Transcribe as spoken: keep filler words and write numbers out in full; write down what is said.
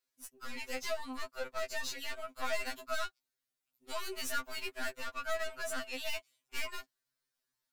आणि त्याचे होमवर्क करपाचे आशिल्ले म्हूण कळ्ळें ना तुका? दोन दिसां पयलीं प्राध्यापकान आमकां सांगिल्लें तेन्ना